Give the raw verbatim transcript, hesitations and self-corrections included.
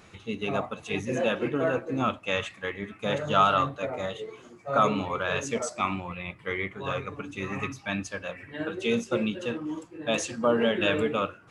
ये जगह purchases debit हो जाती हैं और कैश क्रेडिट, कैश जा रहा होता है, कैश कम हो रहा है, एसेट्स कम हो रहे हैं, क्रेडिट हो जाएगा। परचेजेस एक्सपेंस है डेबिट, परचेज फर्नीचर एसेट बढ़ रहा है डेबिट और